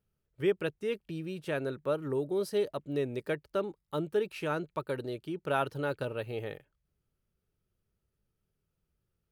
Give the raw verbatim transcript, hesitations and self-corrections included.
वे प्रत्येक TV channel पर लोगों से अपने निकटतम, अंतरिक्ष यान पकड़ने की प्रार्थना कर रहे हैं.